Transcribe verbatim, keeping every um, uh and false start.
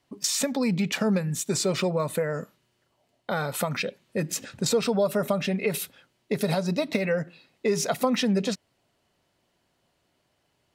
simply determines the social welfare uh, function. It's the social welfare function, if if it has a dictator, is a function that just